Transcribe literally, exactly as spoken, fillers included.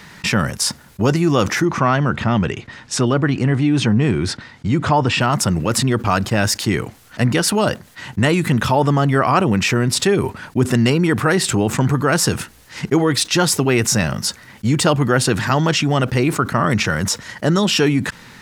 Insurance. Whether you love true crime or comedy, celebrity interviews or news, you call the shots on what's in your podcast queue. And guess what? Now you can call them on your auto insurance too, with the Name Your Price tool from Progressive. It works just the way it sounds. You tell Progressive how much you want to pay for car insurance, and they'll show you